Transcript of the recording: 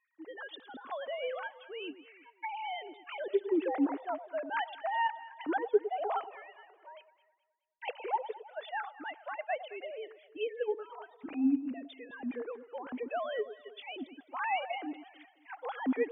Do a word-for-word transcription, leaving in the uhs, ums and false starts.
Delicious holiday last week. And I just enjoyed myself so much there. I was so hungry and I was like, I can't just push out my five by three days. These will cost me, you know, two hundred or four hundred dollars to change the slide and a couple hundred